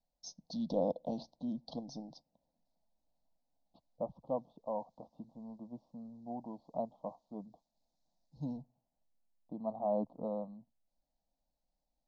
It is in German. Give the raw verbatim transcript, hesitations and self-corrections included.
die da echt geübt drin sind. Das glaube ich auch, dass die in einem gewissen Modus einfach sind, Hm. den man halt ähm,